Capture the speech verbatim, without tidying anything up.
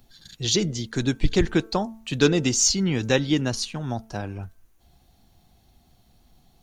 J'ai dit que depuis quelque temps tu donnais des signes d'aliénation mentale.